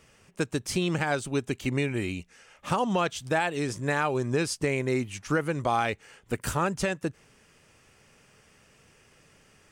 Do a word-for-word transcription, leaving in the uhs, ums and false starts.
that the team has with the community, how much that is now in this day and age driven by the content that